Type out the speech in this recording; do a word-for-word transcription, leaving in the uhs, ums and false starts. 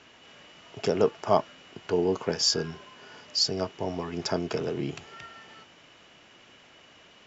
Gallop Park Dover Crescent Singapore Maritime Gallery